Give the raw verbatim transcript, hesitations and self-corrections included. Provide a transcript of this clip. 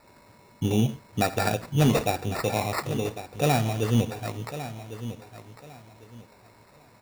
Mú, már tehát nem írták vissza a használót. Talán majd az unokházi, talán majd az unokházi, talán majd az unokházi.